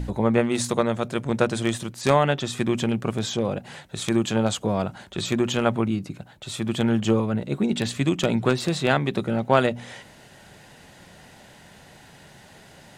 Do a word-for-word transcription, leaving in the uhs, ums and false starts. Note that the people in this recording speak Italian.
Come abbiamo visto quando abbiamo fatto le puntate sull'istruzione, c'è sfiducia nel professore, c'è sfiducia nella scuola, c'è sfiducia nella politica, c'è sfiducia nel giovane e quindi c'è sfiducia in qualsiasi ambito nella quale